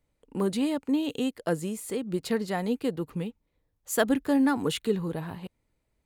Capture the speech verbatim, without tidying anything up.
مجھے اپنے ایک عزیز سے بچھڑ جانے کے دکھ میں صبر کرنا مشکل ہو رہا ہے۔